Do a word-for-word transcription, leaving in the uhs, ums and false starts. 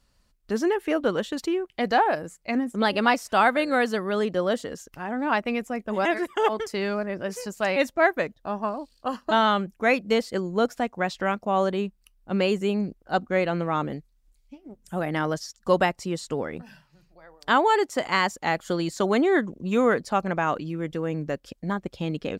Doesn't it feel delicious to you? It does. And it's I'm like, am I starving or is it really delicious? I don't know. I think it's like the weather's cold too. And it's just like. It's perfect. Uh-huh. uh-huh. Um, great dish. It looks like restaurant quality. Amazing upgrade on the ramen. Thanks. Okay, now let's go back to your story. Where were we? I wanted to ask actually, so when you're, you were talking about, you were doing the, not the candy cane,